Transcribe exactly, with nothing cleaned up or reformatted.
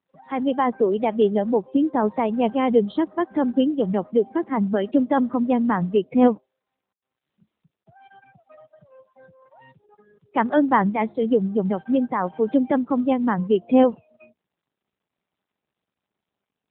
hai mươi ba tuổi đã bị lỡ một chuyến tàu tại nhà ga đường sắt Bắc Thâm Quyến. Giọng đọc được phát hành bởi Trung tâm Không gian mạng Viettel. Cảm ơn bạn đã sử dụng giọng đọc nhân tạo của Trung tâm Không gian mạng Viettel.